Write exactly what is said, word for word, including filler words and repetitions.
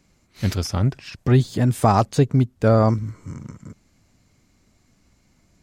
Interessant. Sprich, ein Fahrzeug mit der